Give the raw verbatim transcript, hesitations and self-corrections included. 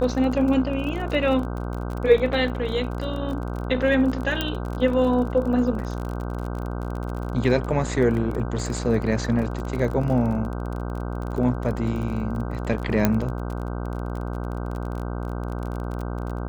cosas en otros momentos de mi vida, pero, pero ya para el proyecto, eh, propiamente tal, llevo poco más de un mes. ¿Y qué tal cómo ha sido el, el proceso de creación artística? ¿Cómo, cómo es para ti estar creando?